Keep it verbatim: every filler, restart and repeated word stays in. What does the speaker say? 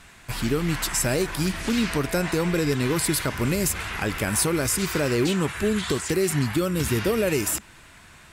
Hiromichi Saeki, un importante hombre de negocios japonés, alcanzó la cifra de uno punto tres millones de dólares.